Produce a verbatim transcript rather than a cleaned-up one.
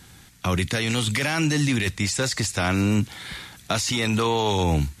Ahorita hay unos grandes libretistas que están haciendo